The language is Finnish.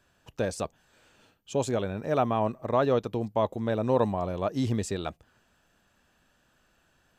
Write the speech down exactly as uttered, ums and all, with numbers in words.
suhteessa. Sosiaalinen elämä on rajoitetumpaa kuin meillä normaaleilla ihmisillä.